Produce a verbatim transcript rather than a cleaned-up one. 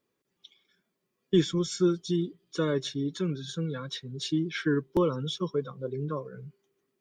毕苏斯基在其政治生涯前期是波兰社会党的领导人。